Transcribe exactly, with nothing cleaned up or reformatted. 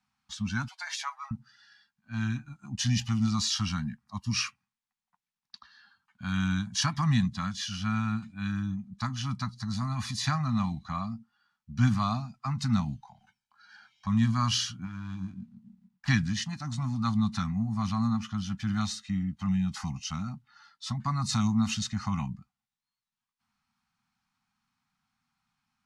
Z tym, że ja tutaj chciałbym uczynić pewne zastrzeżenie. Otóż trzeba pamiętać, że także tak, tak zwana oficjalna nauka bywa antynauką, ponieważ kiedyś, nie tak znowu dawno temu, uważano na przykład, że pierwiastki promieniotwórcze są panaceum na wszystkie choroby.